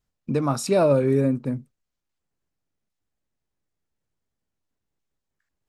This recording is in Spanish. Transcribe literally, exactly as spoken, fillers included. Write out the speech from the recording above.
demasiado evidente.